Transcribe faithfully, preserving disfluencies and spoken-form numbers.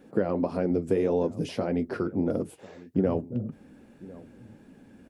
ground behind the veil of the shiny curtain of, you know,